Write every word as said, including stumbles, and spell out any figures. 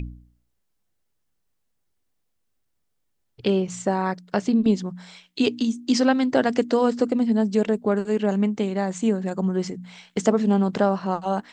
Exacto, así mismo. Y, y, y solamente ahora que todo esto que mencionas yo recuerdo y realmente era así, o sea, como dices, esta persona no trabajaba,